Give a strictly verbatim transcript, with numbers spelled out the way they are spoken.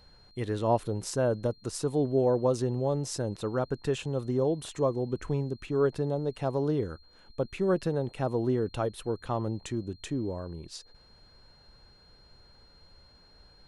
It is often said that the Civil War was in one sense a repetition of the old struggle between the Puritan and the Cavalier, but Puritan and Cavalier types were common to the two armies.